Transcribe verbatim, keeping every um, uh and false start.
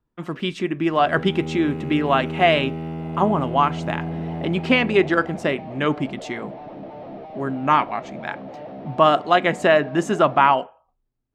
for Pichu to be like, or Pikachu to be like, hey, I want to watch that. And you can't be a jerk and say, no, Pikachu, we're not watching that. But like I said, this is about